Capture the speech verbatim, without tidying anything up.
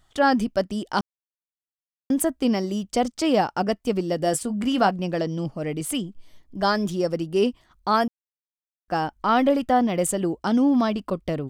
ರಾಷ್ಟ್ರಾಧಿಪತಿ ಅಹಲ್ಯ ಸಂಸತ್ತಿನಲ್ಲಿ ಚರ್ಚೆಯ ಅಗತ್ಯವಿಲ್ಲದ ಸುಗ್ರೀವಾಜ್ಞೆಗಳನ್ನು ಹೊರಡಿಸಿ, ಗಾಂಧಿಯವರಿಗೆ ಆದೇಶಪೂರ್ವಕ ಆಡಳಿತ ನಡೆಸಲು ಅನುವು ಮಾಡಿಕೊಟ್ಟರು.